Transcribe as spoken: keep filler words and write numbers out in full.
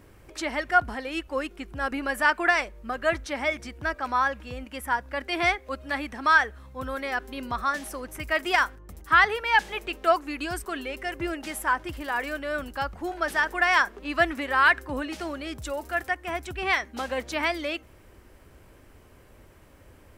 चहल का भले ही कोई कितना भी मजाक उड़ाए, मगर चहल जितना कमाल गेंद के साथ करते हैं उतना ही धमाल उन्होंने अपनी महान सोच से कर दिया। हाल ही में अपने टिकटॉक वीडियोस को लेकर भी उनके साथी खिलाड़ियों ने उनका खूब मजाक उड़ाया। इवन विराट कोहली तो उन्हें जोकर तक कह चुके हैं, मगर चहल ने